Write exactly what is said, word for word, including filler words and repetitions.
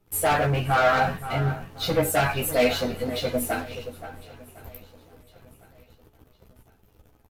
Sagamihara and Chigasaki Station in Chigasaki.